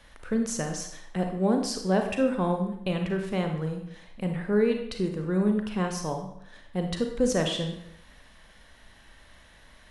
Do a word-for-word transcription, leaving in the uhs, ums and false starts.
Princess at once left her home and her family and hurried to the ruined castle and took possession